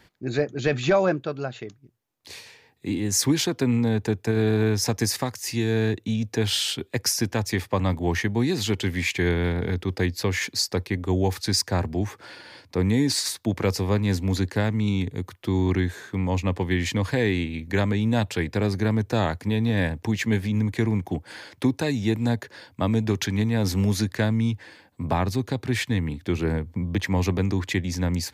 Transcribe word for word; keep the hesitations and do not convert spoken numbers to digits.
że, że wziąłem to dla siebie. Słyszę tę satysfakcję i też ekscytację w pana głosie, bo jest rzeczywiście tutaj coś z takiego łowcy skarbów. To nie jest współpracowanie z muzykami, których można powiedzieć, no hej, gramy inaczej, teraz gramy tak, nie, nie, pójdźmy w innym kierunku. Tutaj jednak mamy do czynienia z muzykami bardzo kapryśnymi, którzy być może będą chcieli z nami